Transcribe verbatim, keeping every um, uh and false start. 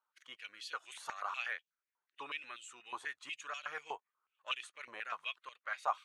کی کمی سے غصہ آ رہا ہے۔ تم ان منصوبوں سے جی چرا رہے ہو اور اس پر میرا وقت اور پیسہ